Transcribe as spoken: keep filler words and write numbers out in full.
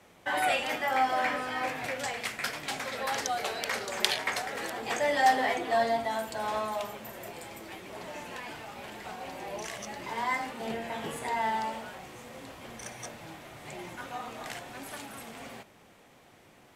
Sa inyo to. Ito lolo and lola daw to. At meron pang isa.